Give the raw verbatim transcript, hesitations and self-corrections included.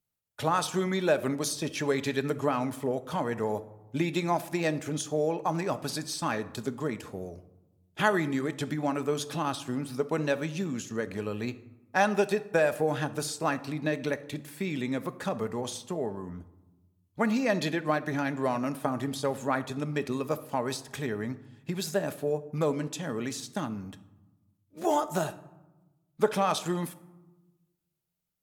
Classroom eleven was situated in the ground floor corridor, leading off the entrance hall on the opposite side to the Great Hall. Harry knew it to be one of those classrooms that were never used regularly, and that it therefore had the slightly neglected feeling of a cupboard or storeroom. When he entered it right behind Ron and found himself right in the middle of a forest clearing, he was therefore momentarily stunned. What the? The classroom...